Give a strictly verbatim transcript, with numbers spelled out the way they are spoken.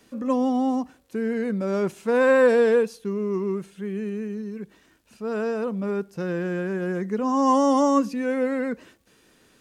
Blanc, tu me fais souffrir. Ferme tes grands yeux,